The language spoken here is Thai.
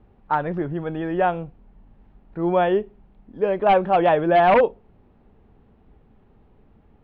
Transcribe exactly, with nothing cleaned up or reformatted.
อ่านหนังสือพิมพ์วันนี้หรือยังรู้ไหมเรื่องกลายเป็นข่าวใหญ่ไปแล้ว